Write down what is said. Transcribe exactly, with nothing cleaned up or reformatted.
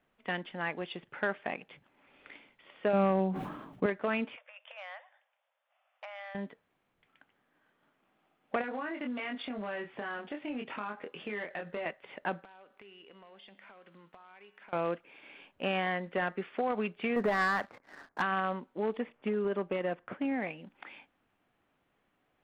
done tonight, which is perfect. So we're going to begin. And what I wanted to mention was um, just maybe talk here a bit about the emotion code and body code. And uh, before we do that, um, we'll just do a little bit of clearing.